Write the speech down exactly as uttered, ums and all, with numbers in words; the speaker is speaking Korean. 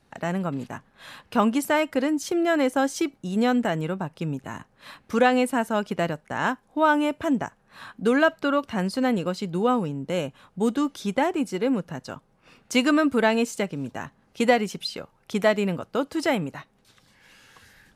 라는 겁니다. 경기 사이클은 십 년에서 십이 년 단위로 바뀝니다. 불황에 사서 기다렸다, 호황에 판다. 놀랍도록 단순한 이것이 노하우인데 모두 기다리지를 못하죠. 지금은 불황의 시작입니다. 기다리십시오. 기다리는 것도 투자입니다.